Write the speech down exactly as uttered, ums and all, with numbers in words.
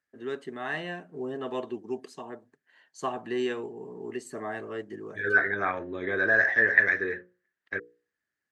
دلوقتي معايا، وهنا برضو جروب صاحب صاحب ليا و... ولسه معايا لغاية دلوقتي. جدع جدع والله جدع، لا لا حلو حلو الحته دي. حلو.